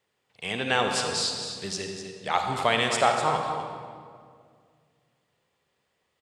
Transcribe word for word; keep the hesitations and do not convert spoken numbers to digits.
and analysis, visit yahoo finance dot com.